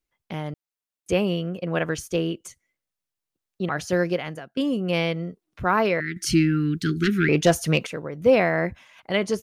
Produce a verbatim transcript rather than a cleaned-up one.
and staying in whatever state, you know, our surrogate ends up being in prior to delivery, just to make sure we're there. And it just